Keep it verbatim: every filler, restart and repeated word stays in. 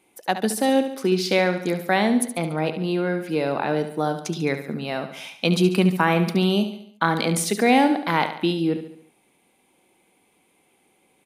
episode, please share with your friends and write me a review. I would love to hear from you. And you can find me on Instagram at be